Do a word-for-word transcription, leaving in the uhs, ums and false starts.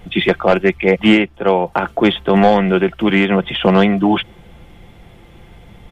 ci si accorge che dietro a questo mondo del turismo ci sono industrie